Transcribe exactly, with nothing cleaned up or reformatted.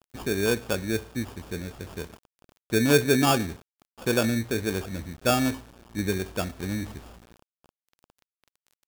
ser tal vez dice que no es ser, que no es de nadie, solamente es de los mexicanos y de los estadounidenses.